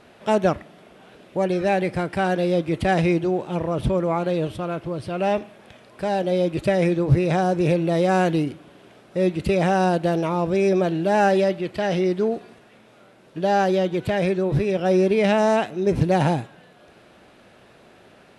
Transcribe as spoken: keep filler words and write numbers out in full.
قدر. ولذلك كان يجتهد الرسول عليه الصلاة والسلام، كان يجتهد في هذه الليالي اجتهادا عظيما لا يجتهد لا يجتهد في غيرها مثلها.